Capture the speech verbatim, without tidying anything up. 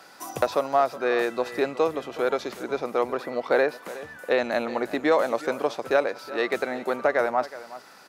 Ya son más de doscientos los usuarios inscritos entre hombres y mujeres en el municipio en los centros sociales, y hay que tener en cuenta que además